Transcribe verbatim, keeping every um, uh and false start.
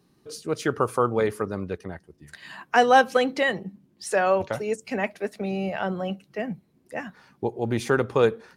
What's, what's your preferred way for them to connect with you? I love LinkedIn. So okay. please connect with me on LinkedIn. Yeah. We'll, we'll be sure to put